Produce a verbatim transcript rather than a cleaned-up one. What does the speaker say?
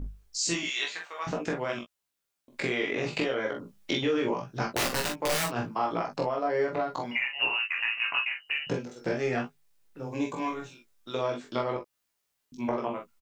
Sí, ese fue bastante bueno. Que es que, a ver, y yo digo, la cuarta temporada no es mala. Toda la guerra con entretenida. Lo único es lo, la verdad, perdón,